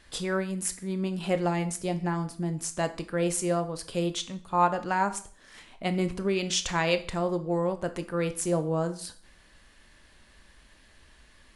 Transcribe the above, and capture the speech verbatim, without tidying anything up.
carrying screaming headlines the announcements that the Grey Seal was caged and caught at last, and in three-inch type tell the world that the Great Seal was